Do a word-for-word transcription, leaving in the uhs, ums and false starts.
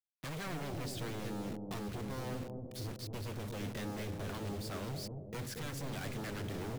I'm here to read history and um, people specifically inmate bet on themselves. It's kind of something I can never do.